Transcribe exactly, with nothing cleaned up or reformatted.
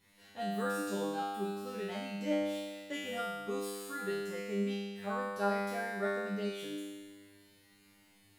and versatile enough to include in any dish. They can help boost fruit intake and meet current dietary recommendations.